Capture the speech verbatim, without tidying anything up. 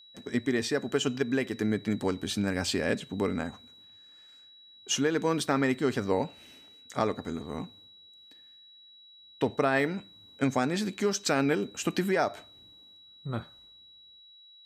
υπηρεσία που πες ότι δεν μπλέκεται με την υπόλοιπη συνεργασία, έτσι, που μπορεί να έχουν. Σου λέει λοιπόν στην Αμερική, όχι εδώ, άλλο καπέλο εδώ, το Prime εμφανίζεται και ως channel στο τι βι App. Ναι.